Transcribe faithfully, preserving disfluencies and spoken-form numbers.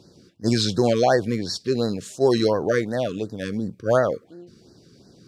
Niggas is doing life. Niggas is still in the four yard right now looking at me proud.